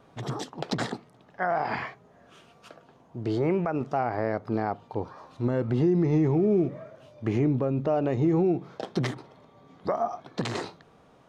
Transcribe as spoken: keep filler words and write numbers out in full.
भीम बनता है अपने आप को, मैं भीम ही हूँ, भीम बनता नहीं हूँ।